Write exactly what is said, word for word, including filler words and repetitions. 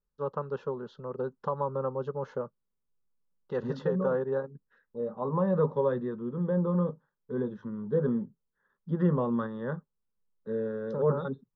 vatandaşı oluyorsun orada. Tamamen amacım o şu an. Ya ben Geleceğe o dair yani. e, Almanya'da kolay diye duydum. Ben de onu öyle düşündüm. Dedim gideyim Almanya'ya. E, orada Aha.